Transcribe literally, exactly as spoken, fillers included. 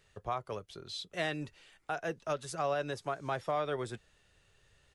apocalypses. And uh, I'll just I'll end this. My my father was a